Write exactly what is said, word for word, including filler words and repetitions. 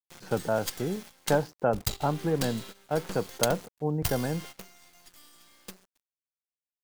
cetaci que ha estat àmpliament acceptat únicament